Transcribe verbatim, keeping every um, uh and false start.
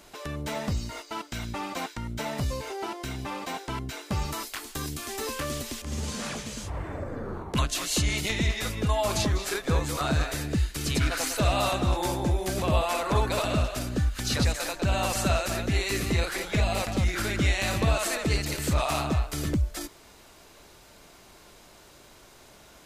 Ночью синей, ночью звездной, тихо стану у порога. В час, когда в созвездиях ярких небо светится.